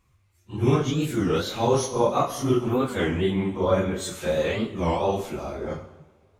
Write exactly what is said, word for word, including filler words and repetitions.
Nur die für das Hausbau absolut notwendigen Bäume zu fällen, war Auflage.